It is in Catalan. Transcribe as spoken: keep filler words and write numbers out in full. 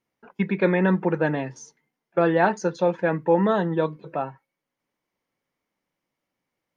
típicament empordanès, però allà se sol fer amb poma en lloc de pa.